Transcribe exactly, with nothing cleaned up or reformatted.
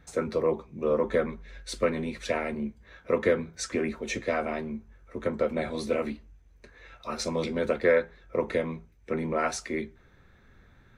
Tento rok byl rokem splněných přání, rokem skvělých očekávání, rokem pevného zdraví. Ale samozřejmě také rokem plným lásky,